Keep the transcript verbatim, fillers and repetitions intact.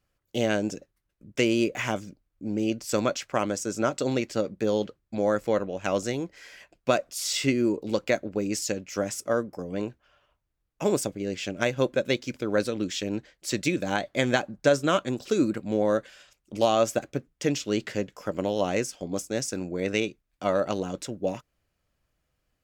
And they have made so much promises, not only to build more affordable housing, but to look at ways to address our growing homeless population. I hope that they keep their resolution to do that, and that does not include more laws that potentially could criminalize homelessness and where they are allowed to walk